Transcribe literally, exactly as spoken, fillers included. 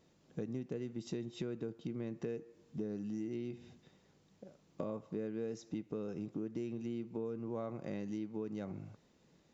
A new television show documented the lives of various people including Lee Boon Wang and Lee Boon Yang.